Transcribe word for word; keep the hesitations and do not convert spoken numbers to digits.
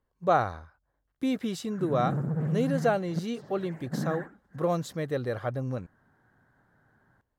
बा! P V सिन्धुआ नैरोजा नैजि अलिम्पिक्सआव ब्र'न्ज मेडेल देरहादोंमोन।